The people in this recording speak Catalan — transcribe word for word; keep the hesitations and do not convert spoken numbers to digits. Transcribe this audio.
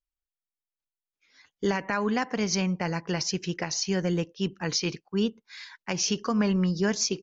La taula presenta la classificació de l'equip al circuit, així com el millor ciclista.